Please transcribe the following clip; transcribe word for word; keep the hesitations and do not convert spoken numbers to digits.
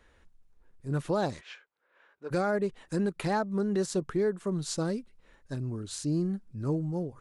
In a flash, the guard and the cabman disappeared from sight and were seen no more.